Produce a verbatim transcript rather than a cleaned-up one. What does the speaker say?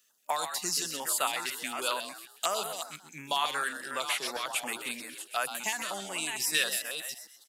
artisanal side, if you will, of modern luxury watchmaking uh, can only exist